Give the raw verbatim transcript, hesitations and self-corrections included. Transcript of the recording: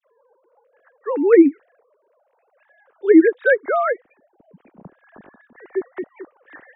From Lee. Lee, that's that guy.